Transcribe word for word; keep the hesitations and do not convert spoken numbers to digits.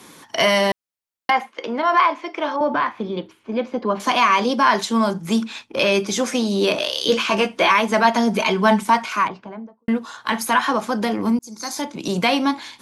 آه، بس انما بقى الفكرة هو بقى في اللبس اللبس توفقي عليه بقى الشنط دي. آه، تشوفي ايه الحاجات عايزة بقى تاخدي الوان فاتحة الكلام ده كله. انا بصراحة بفضل وانتي مسافرة تبقي دايما